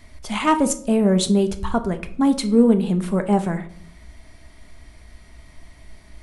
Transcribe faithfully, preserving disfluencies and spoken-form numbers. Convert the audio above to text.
To have his errors made public might ruin him forever.